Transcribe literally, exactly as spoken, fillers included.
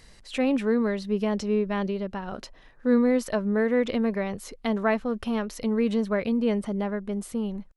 Strange rumors began to be bandied about, rumors of murdered immigrants and rifled camps in regions where Indians had never been seen.